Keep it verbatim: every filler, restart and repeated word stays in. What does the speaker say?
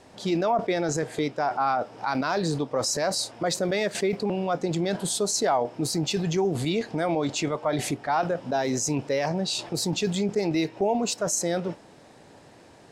que não apenas é feita a análise do processo, mas também é feito um atendimento social, no sentido de ouvir, né, uma oitiva qualificada das internas, no sentido de entender como está sendo